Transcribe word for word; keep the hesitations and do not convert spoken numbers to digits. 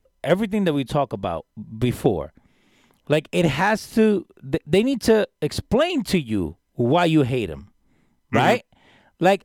everything that we talk about before, like it has to, they need to explain to you why you hate him, right? Mm-hmm. Like